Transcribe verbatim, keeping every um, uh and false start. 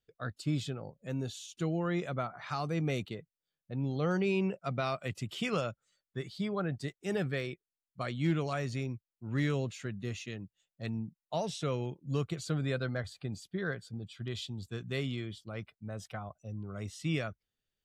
artisanal and the story about how they make it, and learning about a tequila that he wanted to innovate by utilizing real tradition, and also look at some of the other Mexican spirits and the traditions that they use, like mezcal and raicilla.